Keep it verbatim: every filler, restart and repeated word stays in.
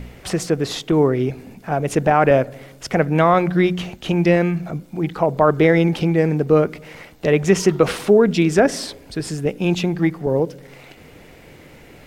Of the story. Um, it's about a it's kind of non-Greek kingdom, we'd call barbarian kingdom in the book, that existed before Jesus. So this is the ancient Greek world.